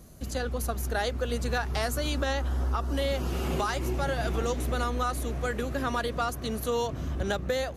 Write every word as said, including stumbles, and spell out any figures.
इस चैनल को सब्सक्राइब कर लीजिएगा। ऐसे ही मैं अपने बाइक्स पर व्लॉग्स बनाऊंगा। सुपर ड्यूक है हमारे पास तीन सौ नब्बे,